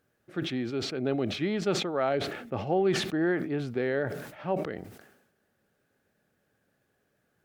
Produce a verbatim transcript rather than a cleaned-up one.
for Jesus, and then when Jesus arrives, the Holy Spirit is there helping.